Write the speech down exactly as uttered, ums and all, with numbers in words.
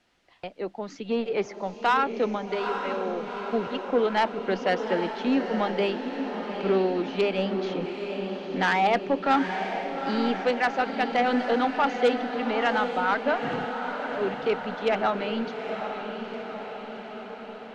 Eu consegui esse contato, eu mandei o meu currículo, né, para o processo seletivo, mandei para o gerente na época, e foi engraçado que até eu, eu não passei de primeira na vaga, porque pedia realmente